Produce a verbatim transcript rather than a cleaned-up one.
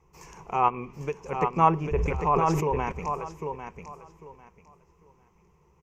um, with a technology that we call as flow mapping.